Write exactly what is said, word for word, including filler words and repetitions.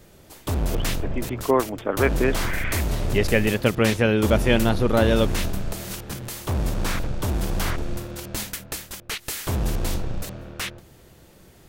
específicos muchas veces. Y es que el director provincial de Educación ha subrayado